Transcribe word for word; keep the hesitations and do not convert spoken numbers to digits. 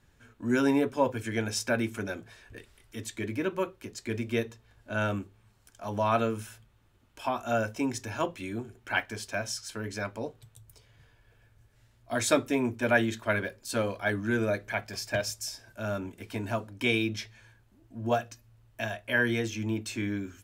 Really need to pull up if you're going to study for them. It's good to get a book. It's good to get um, a lot of po uh, things to help you. Practice tests, for example, are something that I use quite a bit. So I really like practice tests. Um, it can help gauge what uh, areas you need to